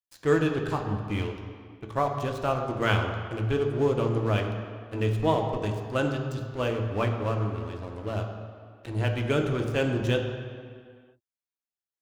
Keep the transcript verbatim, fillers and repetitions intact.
skirted a cotton field, the crop just out of the ground, and a bit of wood on the right, and a swamp with a splendid display of white water lilies on the left, and had begun to ascend the gentle